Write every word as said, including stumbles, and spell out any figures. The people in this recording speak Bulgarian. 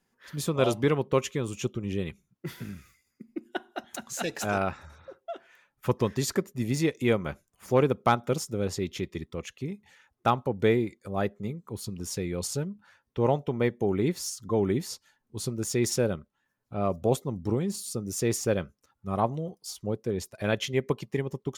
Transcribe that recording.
В смисъл не разбирам от точки, но звучат унижени. Секста. В Атлантическата дивизия имаме Флорида Panthers деветдесет и четири точки, Tampa Bay Lightning осемдесет и осем, Торонто Maple Leafs, Go Leafs осемдесет и седем, Boston Bruins осемдесет и седем. Наравно с моите листа. Е, значи ние пък и тримата тук